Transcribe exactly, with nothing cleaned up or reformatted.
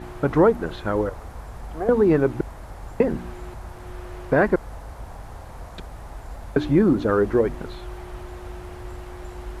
Adroitness, however, is merely an ability in. Back of us use our adroitness.